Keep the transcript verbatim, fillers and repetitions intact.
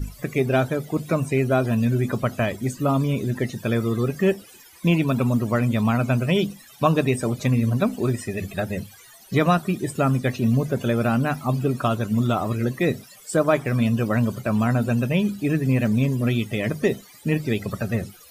க்கு எதிராக குற்றம் செய்ததாக நிரூபிக்கப்பட்ட இஸ்லாமிய எதிர்க்கட்சித் தலைவர் ஒருவருக்கு நீதிமன்றம் ஒன்று வழங்கிய மரண தண்டனையை வங்கதேச உச்சநீதிமன்றம் உறுதி செய்திருக்கிறது. ஜமாத்தி இஸ்லாமி கட்சியின் மூத்த தலைவரான அப்துல் காதர் முல்லா அவர்களுக்கு செவ்வாய்க்கிழமை என்று வழங்கப்பட்ட மரண தண்டனை இறுதி நேர மேன்முறையீட்டை அடுத்து நிறுத்தி வைக்கப்பட்டது.